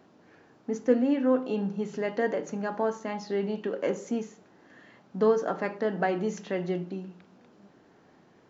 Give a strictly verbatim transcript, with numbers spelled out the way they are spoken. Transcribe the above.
Mister Lee wrote in his letter that Singapore stands ready to assist those affected by this tragedy